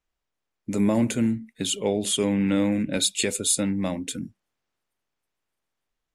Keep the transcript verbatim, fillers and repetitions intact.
The mountain is also known as Jefferson Mountain.